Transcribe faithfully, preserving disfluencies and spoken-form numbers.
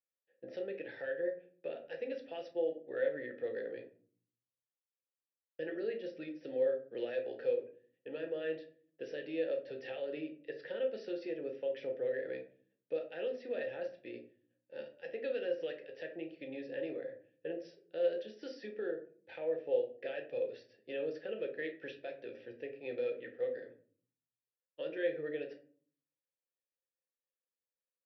and some make it harder, but I think it's possible wherever you're programming. And it really just leads to more reliable code. In my mind, this idea of totality is kind of associated with functional programming, but I don't see why it has to be. Uh, I think of it as like a technique you can use anywhere, and it's uh, just a super powerful guidepost. You know, it's kind of a great perspective for thinking about your program. Andre, who we're going to